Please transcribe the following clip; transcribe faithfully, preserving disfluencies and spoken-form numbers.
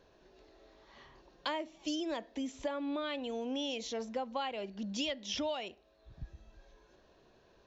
афина ты сама не умеешь разговаривать где джой